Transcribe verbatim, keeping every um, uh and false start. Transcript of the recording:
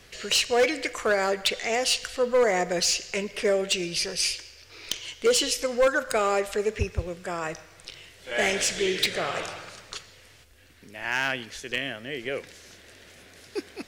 persuaded the crowd to ask for Barabbas and kill Jesus. This is the word of God for the people of God. Thanks, Thanks be to God. Now you can sit down. There you go.